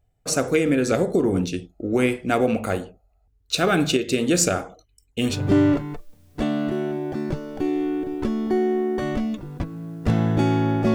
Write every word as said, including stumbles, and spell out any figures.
asa kweyemerezaho kurungi we nabo mukaye cyaba nikyetengesa insha